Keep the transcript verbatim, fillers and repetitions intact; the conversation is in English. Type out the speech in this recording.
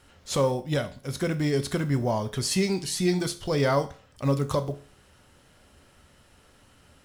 So yeah, it's gonna be it's gonna be wild because seeing seeing this play out another couple.